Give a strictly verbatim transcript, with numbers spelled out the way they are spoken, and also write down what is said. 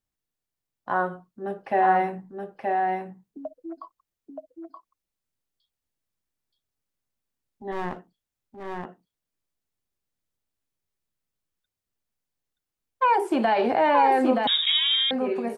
Ah, ok, ah. ok. Eh, eh. Eh sì, dai, è il gruppo che